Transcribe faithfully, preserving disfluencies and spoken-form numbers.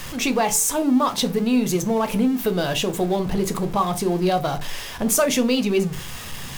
country where so much of the news is more like an infomercial for one political party or the other, and social media is